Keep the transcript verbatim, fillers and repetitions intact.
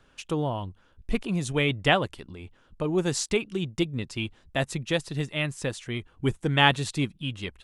along, picking his way delicately, but with a stately dignity that suggested his ancestry with the majesty of Egypt.